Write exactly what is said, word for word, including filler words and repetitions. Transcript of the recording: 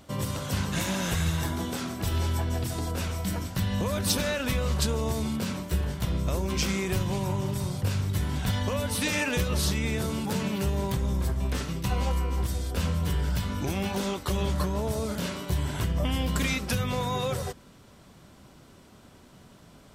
Pots fer-li el tomb a un giravolt, pots dir-li el sí amb un no, un volcó al cor, un crit d'amor.